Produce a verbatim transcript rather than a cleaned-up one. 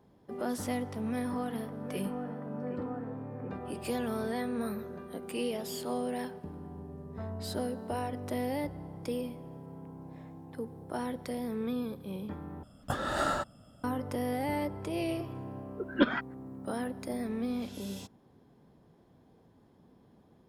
para hacerte mejor a ti, y que lo demás aquí ya sobra. Soy parte de ti, tú parte de mí, parte de ti, parte de mí.